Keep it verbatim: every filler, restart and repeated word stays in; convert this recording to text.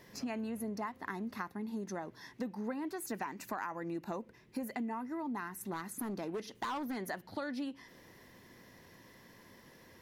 ten News in Depth, I'm Catherine Hadro. The grandest event for our new pope, his inaugural mass last Sunday, which thousands of clergy